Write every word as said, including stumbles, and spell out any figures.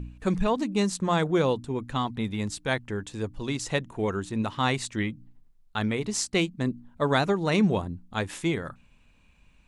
Compelled against my will to accompany the inspector to the police headquarters in the High Street, I made a statement, a rather lame one, I fear.